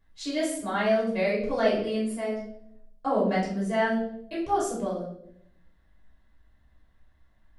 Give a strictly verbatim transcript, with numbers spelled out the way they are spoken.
She just smiled very politely and said, "Oh, mademoiselle, impossible."